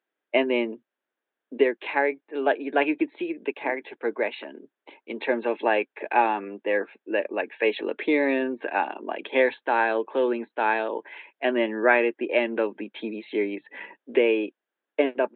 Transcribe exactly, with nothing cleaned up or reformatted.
and then their character, like like you could see the character progression in terms of like um their like facial appearance, um like hairstyle, clothing style, and then right at the end of the T V series, they end up